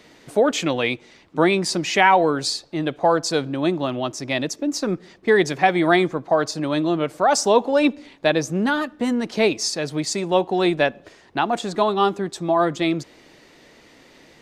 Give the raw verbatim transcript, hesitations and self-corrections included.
Fortunately, bringing some showers into parts of New England once again. It's been some periods of heavy rain for parts of New England, but for us locally, that has not been the case. As we see locally that not much is going on through tomorrow, James.